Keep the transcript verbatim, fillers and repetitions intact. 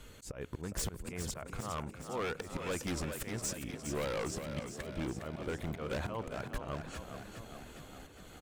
site, linksmith games dot com, or if you like using fancy U R Ls, you can go to my mother can go to hell dot com.